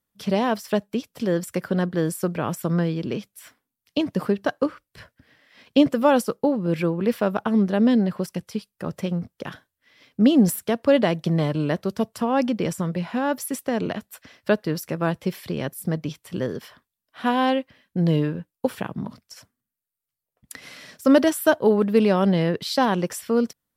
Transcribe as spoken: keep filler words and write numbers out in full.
krävs för att ditt liv ska kunna bli så bra som möjligt. Inte skjuta upp. Inte vara så orolig för vad andra människor ska tycka och tänka. Minska på det där gnället och ta tag i det som behövs istället för att du ska vara tillfreds med ditt liv. Här, nu och framåt. Så med dessa ord vill jag nu kärleksfullt